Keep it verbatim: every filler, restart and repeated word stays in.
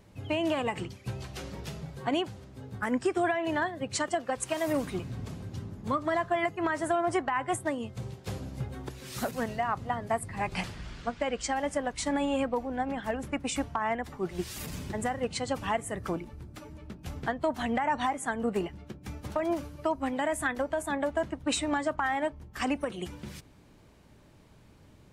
Pen घ्यायला लागली आणि आणखी थोड्या वेळी ना रिक्षाच्या गचक्याने मी उठले. मग मला कळलं की माझ्याजवळ माझी बॅगच नाहीये. मग म्हणलं आपला अंदाज खरा ठरला. मग त्या रिक्षावाल्याचं लक्ष नाहीये हे बघून ना मी हळूच ती पिशवी पायानं फोडली आणि जरा रिक्षाच्या बाहेर सरकवली आणि तो भंडारा बाहेर सांडू दिला. पण तो भंडारा सांडवता सांडवता ती पिशवी माझ्या पायानं खाली पडली.